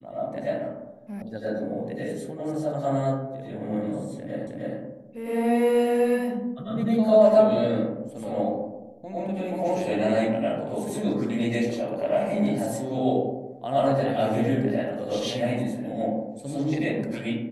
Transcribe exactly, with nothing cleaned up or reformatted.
なってね、はい。見たと思って、そんな魚って思いますね。へえ。アメリカは多分、その、本当にこの人いらないってなると、すぐクビに出ちゃうから、変にタスクをあなたにあげるみたいなことはしないんですけども、その時点でクビ